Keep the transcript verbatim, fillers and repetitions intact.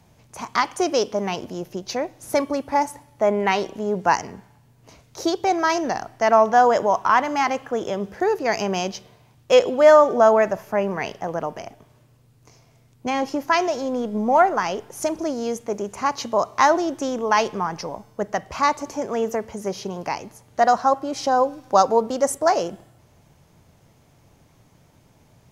To activate the Night View feature, simply press the Night View button. Keep in mind though, that although it will automatically improve your image, it will lower the frame rate a little bit. Now, if you find that you need more light, simply use the detachable L E D light module with the patented laser positioning guides. That'll help you show what will be displayed.